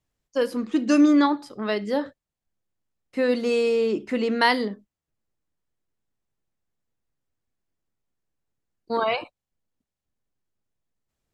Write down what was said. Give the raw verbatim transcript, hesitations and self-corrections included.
sont plus dominantes, on va dire, que les, que les mâles. Ouais.